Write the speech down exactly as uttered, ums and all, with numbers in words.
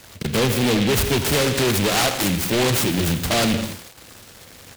For those who know, Whisper characters were out in force. It was a ton.